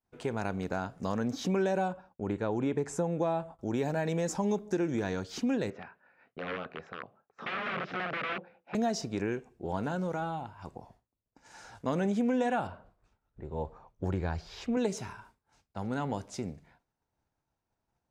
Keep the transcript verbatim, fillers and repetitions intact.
이렇게 말합니다. 너는 힘을 내라. 우리가 우리 백성과 우리 하나님의 성읍들을 위하여 힘을 내자. 여호와께서 선언하시는 대로 행하시기를 원하노라 하고, 너는 힘을 내라. 그리고 우리가 힘을 내자. 너무나 멋진